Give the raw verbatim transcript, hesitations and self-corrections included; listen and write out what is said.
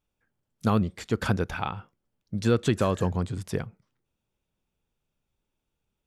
然后你就看着他，你知道最糟的状况就是这样。